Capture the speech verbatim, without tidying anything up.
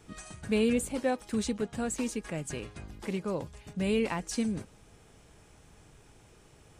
매일 새벽 두 시부터 세 시까지, 그리고 매일 아침